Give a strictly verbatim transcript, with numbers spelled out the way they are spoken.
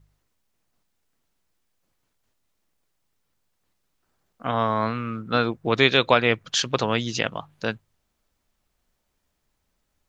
嗯，那我对这个观点持不同的意见吧。但